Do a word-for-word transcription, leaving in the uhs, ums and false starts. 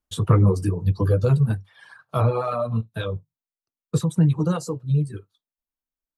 что прогноз сделал неблагодарно, а, э, собственно, никуда особо не идет.